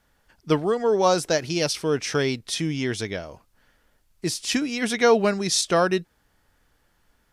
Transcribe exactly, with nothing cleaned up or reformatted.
The rumor was that he asked for a trade two years ago. Is two years ago when we started?